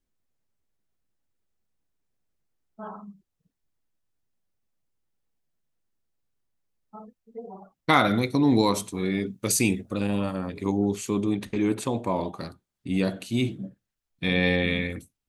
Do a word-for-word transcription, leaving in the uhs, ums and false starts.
Cara, não é que eu não gosto. É, assim, pra, eu sou do interior de São Paulo, cara. E aqui